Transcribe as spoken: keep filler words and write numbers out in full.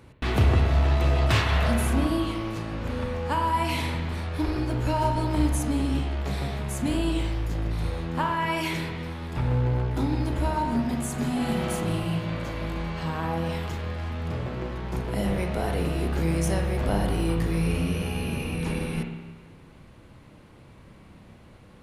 It's me, I am the problem, it's me, it's me, I am the problem, it's me, it's me, I. Everybody agrees, everybody agrees.